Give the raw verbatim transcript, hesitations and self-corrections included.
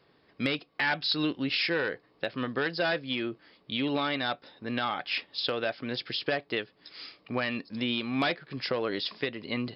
Make absolutely sure that from a bird's eye view you line up the notch so that from this perspective, when the microcontroller is fitted into